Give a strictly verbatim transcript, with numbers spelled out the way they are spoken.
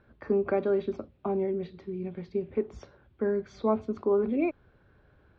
Congratulations on your admission to the University of Pittsburgh Swanson School of Engineering.